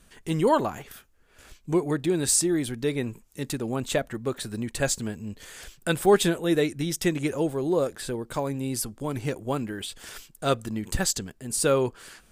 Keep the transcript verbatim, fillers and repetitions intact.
in your life. We're doing this series. We're digging into the one chapter books of the New Testament, and unfortunately, they these tend to get overlooked. So we're calling these the one hit wonders of the New Testament. And so,